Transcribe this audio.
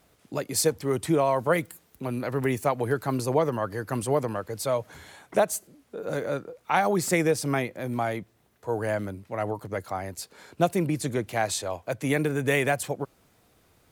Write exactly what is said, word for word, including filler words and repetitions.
let you sit through a two dollar break when everybody thought, well, here comes the weather market, here comes the weather market. So that's, uh, I always say this in my in my program and when I work with my clients, nothing beats a good cash sale. At the end of the day, that's what we're